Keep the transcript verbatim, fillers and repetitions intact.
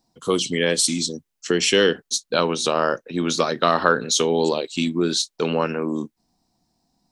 coached me that season for sure. That was our, he was like our heart and soul. Like he was the one who